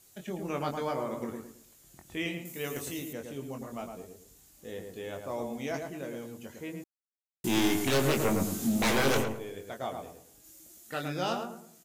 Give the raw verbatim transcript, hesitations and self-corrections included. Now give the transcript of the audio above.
Ha hecho un remate bárbaro, Jorge. Sí, creo que sí, que ha sido un buen remate. Este, ha estado muy ágil, ha habido mucha gente. Y creo que con valor destacable. Calidad